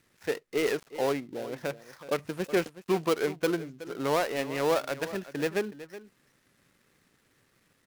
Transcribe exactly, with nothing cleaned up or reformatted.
في اي اس اي يعني artificial super intelligence اللي هو يعني هو داخل في ليفل